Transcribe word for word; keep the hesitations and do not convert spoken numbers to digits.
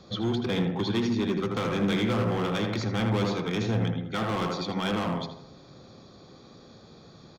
uus trend, kus reisisõidjad võtavad endaga igale poole väikese mänguasja või eseme ning jagavad siis oma elamust.